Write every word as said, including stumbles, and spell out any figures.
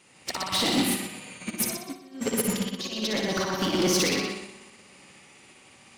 Options. This is a game changer in the coffee industry.